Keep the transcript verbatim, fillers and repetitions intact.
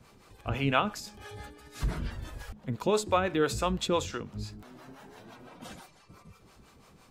a Hinox, and close by there are some chill shrooms.